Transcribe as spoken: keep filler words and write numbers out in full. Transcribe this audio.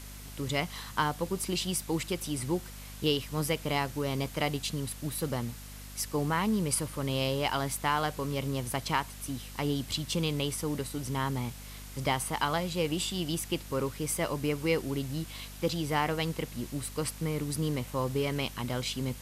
tuře a pokud slyší spouštěcí zvuk, jejich mozek reaguje netradičním způsobem. Zkoumání misofonie je ale stále poměrně v začátcích a její příčiny nejsou dosud známé. Zdá se ale, že vyšší výskyt poruchy se objevuje u lidí, kteří zároveň trpí úzkostmi, různými fóbiemi a dalšími